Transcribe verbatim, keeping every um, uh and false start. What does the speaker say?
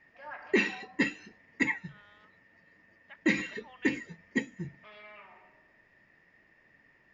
Kế hoạch tiếp theo chắc kết hôn đi.